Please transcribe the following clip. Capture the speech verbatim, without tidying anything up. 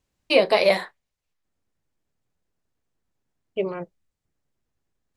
Iya, Kak ya. Gimana?